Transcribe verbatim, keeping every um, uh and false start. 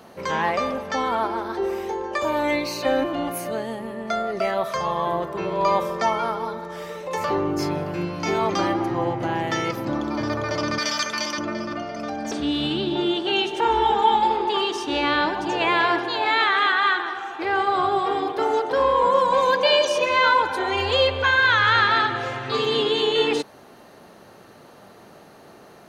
开花半生存了好多花，藏起了满头白发。其中的小脚丫，肉嘟嘟的小嘴巴。